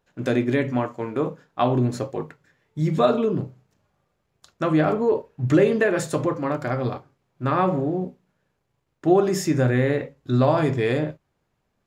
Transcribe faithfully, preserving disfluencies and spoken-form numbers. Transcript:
ಅಂತ ರಿಗ್ರೆಟ್ ಮಾಡಿಕೊಂಡು ಅವ್ರಿಗೂ ಸಪೋರ್ಟ್. ಇವಾಗ್ಲೂ ನಾವು ಯಾರಿಗೂ ಬ್ಲೈಂಡಾಗಿ ಅಷ್ಟು ಸಪೋರ್ಟ್ ಮಾಡೋಕ್ಕಾಗಲ್ಲ. ನಾವು ಪೊಲೀಸ್ ಇದ್ದಾರೆ, ಲಾ ಇದೆ,